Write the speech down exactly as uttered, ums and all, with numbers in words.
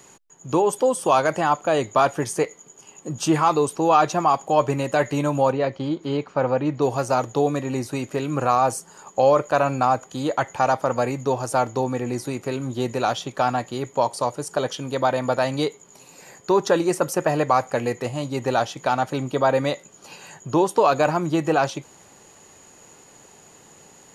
दोस्तों स्वागत है आपका एक बार फिर से। जी हाँ दोस्तों, आज हम आपको अभिनेता टीनू मौर्या की एक फरवरी दो हज़ार दो में रिलीज हुई फिल्म राज और करण नाथ की अठारह फरवरी दो हज़ार दो में रिलीज हुई फिल्म ये दिल आशिकाना के बॉक्स ऑफिस कलेक्शन के बारे में बताएंगे। तो चलिए सबसे पहले बात कर लेते हैं ये दिल आशिकाना फिल्म के बारे में। दोस्तों अगर हम ये दिल आशिक